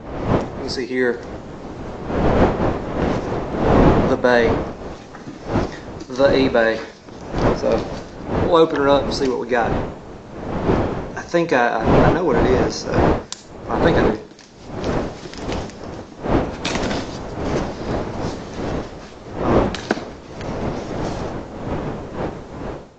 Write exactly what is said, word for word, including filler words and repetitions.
You can see here the bay, the E-bay. So we'll open it up and see what we got. I think I, I know what it is. So I think I do.